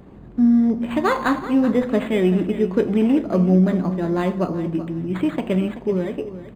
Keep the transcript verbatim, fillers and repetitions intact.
Mm, have I asked you this question already? If you could relive a moment of your life, what would it be? You say secondary school, right?